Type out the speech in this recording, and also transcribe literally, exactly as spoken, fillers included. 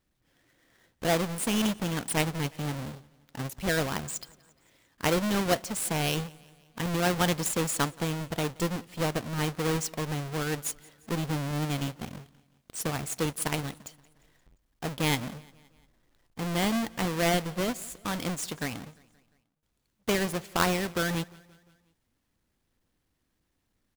But I didn't say anything outside of my family. I was paralyzed. I didn't know what to say. I knew I wanted to say something, but I didn't feel that my voice or my words would even mean anything. So I stayed silent. Again. And then I read this on Instagram. There is a fire burning.